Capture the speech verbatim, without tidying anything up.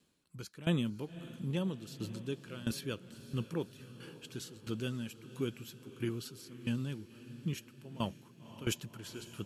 Безкрайният Бог няма да създаде краен свят. Напротив, ще създаде нещо, което се покрива със самия Него. Нищо по-малко. Той ще присъства